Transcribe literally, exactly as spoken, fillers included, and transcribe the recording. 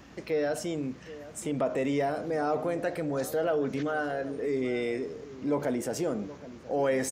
Se queda sin, sin batería, me he dado cuenta que muestra la última eh, localización, o es